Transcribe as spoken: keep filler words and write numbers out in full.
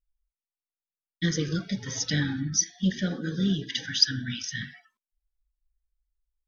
As he looked at the stones, he felt relieved for some reason.